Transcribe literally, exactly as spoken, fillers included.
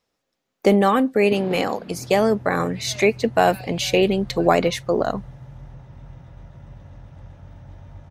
The non-breeding male is yellow-brown, streaked above and shading to whitish below.